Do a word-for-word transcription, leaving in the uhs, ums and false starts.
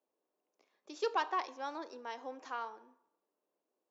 Tissue Prata is well known in my hometown